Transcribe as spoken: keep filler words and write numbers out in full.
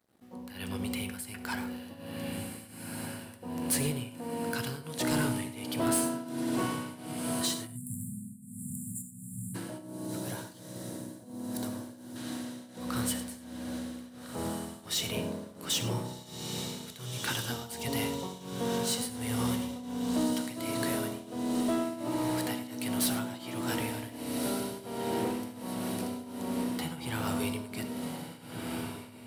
誰も見ていませんから。次に体の力を抜いていきます。足のふくらはぎ、太もも、股関節、お尻、腰も布団に体をつけて沈むように溶けていくように、二人だけの空が広がる夜に手のひらは上に向け